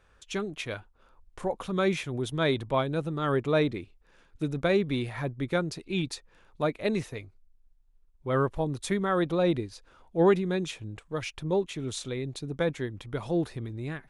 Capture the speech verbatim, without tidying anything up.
juncture, proclamation was made by another married lady that the baby had begun to eat like anything, whereupon the two married ladies already mentioned rushed tumultuously into the bedroom to behold him in the act.